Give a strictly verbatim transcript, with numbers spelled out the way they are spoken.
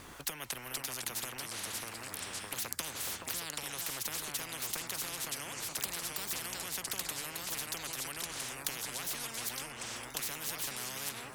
Todo el matrimonio antes de casarme. O sea, todos. Y los que me están escuchando, los están casados o no, tienen un concepto, un concepto de matrimonio que o ha sido el mismo o se han decepcionado de él.